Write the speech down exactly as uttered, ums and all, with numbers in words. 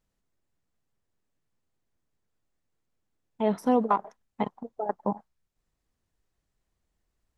هيخسروا بعض، هيخسروا بعض.